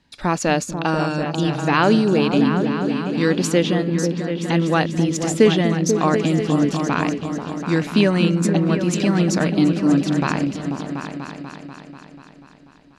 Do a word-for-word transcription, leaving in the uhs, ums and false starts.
process of evaluating your decisions and what these decisions are influenced by, your feelings and what these feelings are influenced by.